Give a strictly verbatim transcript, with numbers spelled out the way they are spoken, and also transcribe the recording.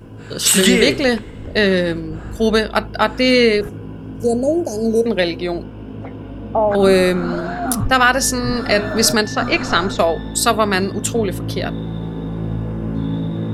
udvikle øh, gruppe, og, og det, det er nogle gange lidt en religion. Og øh, der var det sådan, at hvis man så ikke samsov, så var man utrolig forkert.